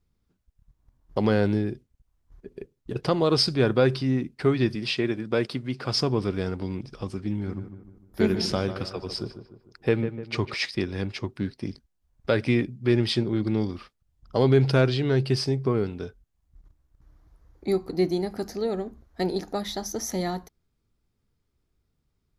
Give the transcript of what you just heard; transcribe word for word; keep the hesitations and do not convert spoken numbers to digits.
Ama yani ya tam arası bir yer. Belki köy de değil, şehir de değil. Belki bir kasabadır yani bunun adı bilmiyorum. Hı Böyle bir hı. sahil kasabası. Hem çok küçük değil hem çok büyük değil. Belki benim için uygun olur. Ama benim tercihim yani kesinlikle o yönde. Yok, dediğine katılıyorum. Hani ilk başta aslında seyahat